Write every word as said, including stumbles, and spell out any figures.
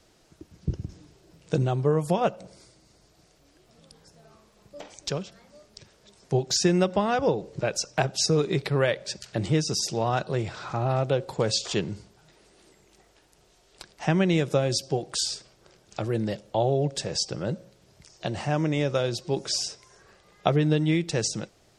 The number of what? Josh? Books in the Bible. That's absolutely correct. And here's a slightly harder question. How many of those books are in the Old Testament, and how many of those books are in the New Testament?